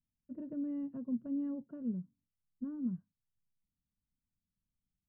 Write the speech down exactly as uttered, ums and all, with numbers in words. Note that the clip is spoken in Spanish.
Yo creo que me acompañe a buscarlo, nada más.